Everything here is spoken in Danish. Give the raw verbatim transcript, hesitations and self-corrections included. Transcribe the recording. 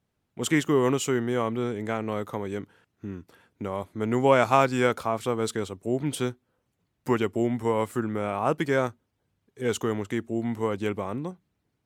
Måske skulle jeg undersøge mere om det en gang, når jeg kommer hjem. Hmm. Nå, men nu hvor jeg har de her kræfter, hvad skal jeg så bruge dem til? Burde jeg bruge dem på at opfylde med eget begær? Eller skulle jeg måske bruge dem på at hjælpe andre?